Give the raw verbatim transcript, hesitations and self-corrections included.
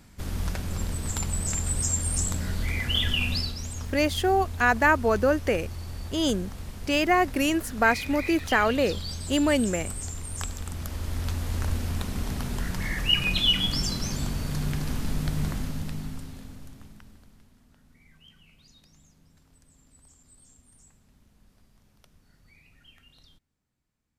ᱯᱷᱨᱮᱥᱷᱳ ᱟᱫᱟ ᱵᱚᱫᱚᱞ ᱛᱮ ᱤᱧ ᱴᱮᱨᱟ ᱜᱨᱤᱱᱥ ᱵᱟᱥᱢᱚᱛᱤ ᱪᱟᱣᱞᱮ ᱤᱢᱟᱹᱧ ᱢᱮ ᱾